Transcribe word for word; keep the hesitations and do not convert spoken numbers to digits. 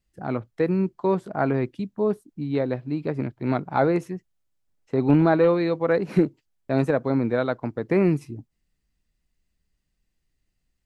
a los técnicos, a los equipos y a las ligas, si no estoy mal. A veces, según mal he oído por ahí, también se la pueden vender a la competencia.